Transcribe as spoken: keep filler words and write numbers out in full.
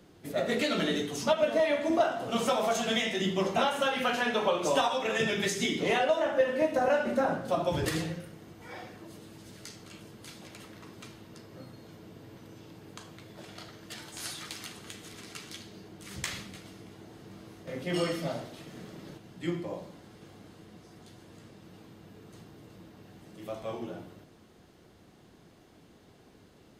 Perché non me l'hai detto subito? Ma perché eri occupato? Non stavo facendo niente di importante. Ma stavi facendo qualcosa? Stavo prendendo il vestito. E allora perché ti arrabbi tanto? Fa un po' vedere. E che vuoi farci? Di un po'. Ti fa paura?